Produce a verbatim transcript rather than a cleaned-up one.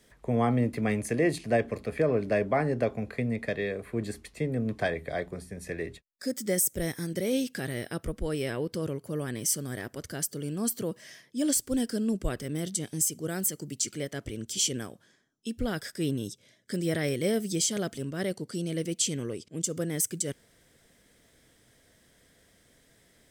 Cum oamenii te mai înțelegi, le dai portofelul, le dai bani, dar cu un câine care fuge spre tine, nu tare că ai cum să te înțelegi. Cât despre Andrei, care, apropo, e autorul coloanei sonore a podcastului nostru, el spune că nu poate merge în siguranță cu bicicleta prin Chișinău. Îi plac câinii. Când era elev, ieșea la plimbare cu câinele vecinului, un ciobănesc ger...